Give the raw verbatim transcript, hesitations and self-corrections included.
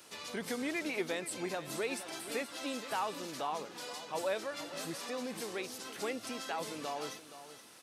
Through community events, we have raised fifteen thousand dollars. However, we still need to raise twenty thousand dollars